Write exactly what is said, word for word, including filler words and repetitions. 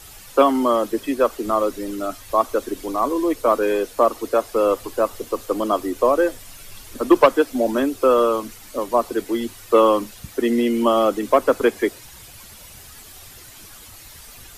Așteptăm decizia finală din partea tribunalului, care s-ar putea să putească săptămâna viitoare. După acest moment va trebui să primim din partea prefectului